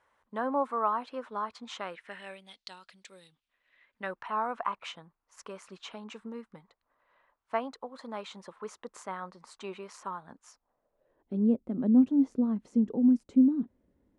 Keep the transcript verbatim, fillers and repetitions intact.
No more variety of light and shade for her in that darkened room. No power of action, scarcely change of movement. Faint alternations of whispered sound and studious silence. And yet that monotonous life seemed almost too much.